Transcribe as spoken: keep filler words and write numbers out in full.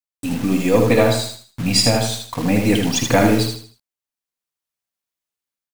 Incluye óperas, misas, comedias musicales.